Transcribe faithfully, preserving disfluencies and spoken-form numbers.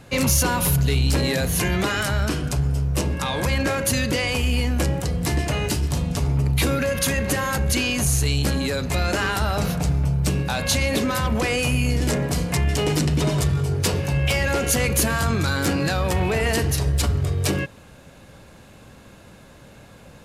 Softly through my window today. Could have tripped out easy, but I've I changed my way. It'll take time, I know it.